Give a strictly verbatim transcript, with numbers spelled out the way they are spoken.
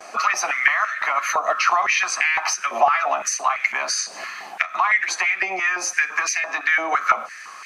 place in America for atrocious acts of violence like this. My understanding is that this had to do with a